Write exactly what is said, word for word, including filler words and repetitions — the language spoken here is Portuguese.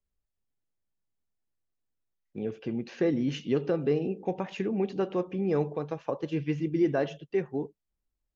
E eu fiquei muito feliz. E eu também compartilho muito da tua opinião quanto à falta de visibilidade do terror